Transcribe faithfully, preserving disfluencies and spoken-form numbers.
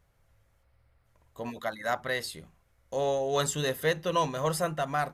como calidad-precio. O, o en su defecto, no, mejor Santa Marta.